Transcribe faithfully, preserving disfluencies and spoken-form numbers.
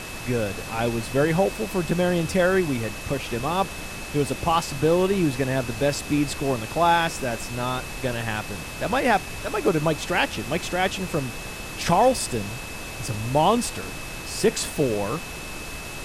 good. I was very hopeful for Tamorrion Terry. We had pushed him up. There was a possibility he was going to have the best speed score in the class. That's not going to happen. That might have. That might go to Mike Strachan. Mike Strachan from Charleston is a monster. six foot four.